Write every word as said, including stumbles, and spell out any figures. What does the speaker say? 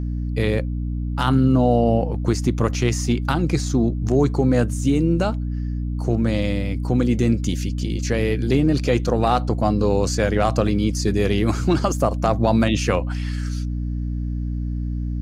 eh, hanno questi processi anche su voi come azienda, come, come li identifichi? Cioè l'Enel che hai trovato quando sei arrivato all'inizio ed eri una startup one man show,